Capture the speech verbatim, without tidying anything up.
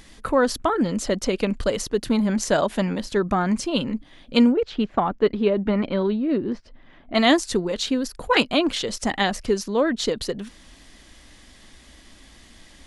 Correspondence had taken place between himself and Mister Bonteen, in which he thought that he had been ill-used, and as to which he was quite anxious to ask his lordship's advice.